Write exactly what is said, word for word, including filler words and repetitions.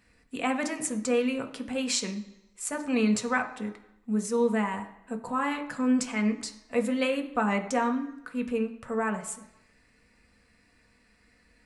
The evidence of daily occupation, suddenly interrupted, was all there, a quiet content overlaid by a dumb, creeping paralysis.